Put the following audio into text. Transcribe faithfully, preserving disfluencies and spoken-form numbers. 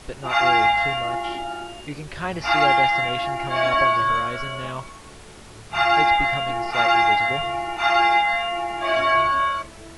but not really too much. You can kind of see our destination coming up on the horizon now. It's becoming slightly visible.